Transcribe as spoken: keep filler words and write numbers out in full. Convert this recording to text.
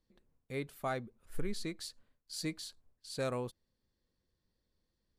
eight five three six six zero